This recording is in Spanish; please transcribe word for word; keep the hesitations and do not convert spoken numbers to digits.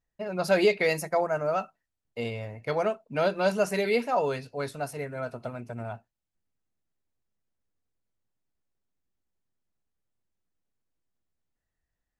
No sabía que habían sacado una nueva. Eh, qué bueno. ¿No, no es la serie vieja o es, o es una serie nueva, totalmente nueva?